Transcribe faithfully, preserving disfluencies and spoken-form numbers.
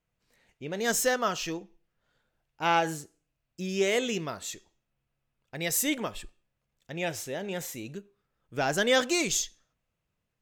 אם אני אעשה משהו, אז יהיה לי משהו. אני אשיג משהו. אני אעשה, אני אשיג, ואז אני ארגיש.